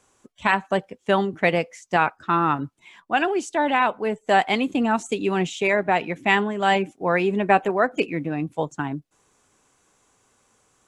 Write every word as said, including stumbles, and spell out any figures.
catholic film critics dot com. Why don't we start out with uh, anything else that you want to share about your family life or even about the work that you're doing full time?